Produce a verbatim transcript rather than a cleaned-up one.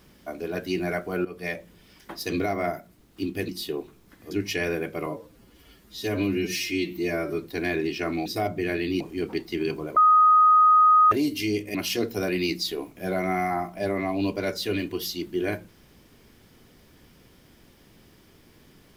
Il latino era quello che sembrava in perdizione. Succedere però siamo riusciti ad ottenere, diciamo, stabile all'inizio gli obiettivi che volevamo. Parigi è una scelta dall'inizio, era, una, era una, un'operazione impossibile.